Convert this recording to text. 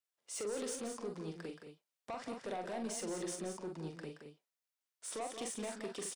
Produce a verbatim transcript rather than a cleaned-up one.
Село лесной клубникой. Пахнет пирогами село лесной клубникой. Сладкий с мягкой кислотой.